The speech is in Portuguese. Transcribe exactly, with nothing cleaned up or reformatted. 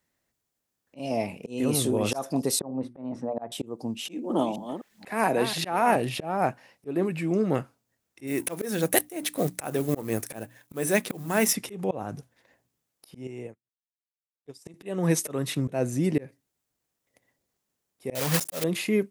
É, Eu não isso já gosto. aconteceu uma experiência negativa contigo, não? Cara, já, já. Eu lembro de uma, e talvez eu já até tenha te contado em algum momento, cara, mas é que eu mais fiquei bolado. Que eu sempre ia num restaurante em Brasília, que era um restaurante